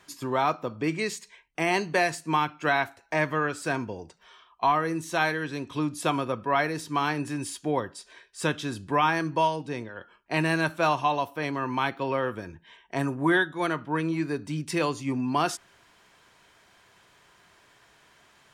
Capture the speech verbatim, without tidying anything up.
throughout the biggest and best mock draft ever assembled. Our insiders include some of the brightest minds in sports, such as Brian Baldinger and N F L Hall of Famer Michael Irvin. And we're going to bring you the details you must